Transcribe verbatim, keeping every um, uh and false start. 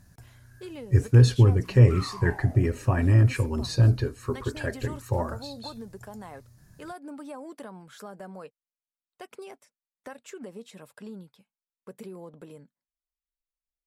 If this were the case, there could be a financial incentive for protecting forests. И ладно бы я утром шла домой. Так нет, торчу до вечера в клинике. Патриот, блин.